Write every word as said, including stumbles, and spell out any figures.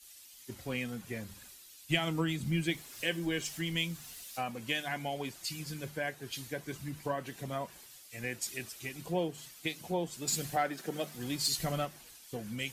You're playing again. Deanna Marie's music everywhere streaming. Um, again, I'm always teasing the fact that she's got this new project come out, and it's it's getting close, getting close. Listening parties coming up, releases coming up. So make